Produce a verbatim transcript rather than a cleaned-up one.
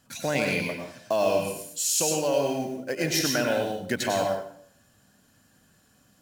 claim of solo instrumental guitar